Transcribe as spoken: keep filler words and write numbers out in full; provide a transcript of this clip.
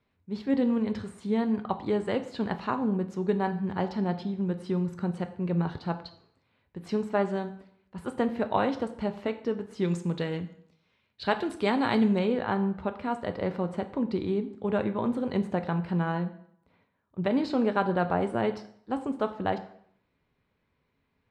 Mich würde nun interessieren, ob ihr selbst schon Erfahrungen mit sogenannten alternativen Beziehungskonzepten gemacht habt. Beziehungsweise, was ist denn für euch das perfekte Beziehungsmodell? Schreibt uns gerne eine Mail an podcast at l v z punkt de oder über unseren Instagram-Kanal. Und wenn ihr schon gerade dabei seid, lasst uns doch vielleicht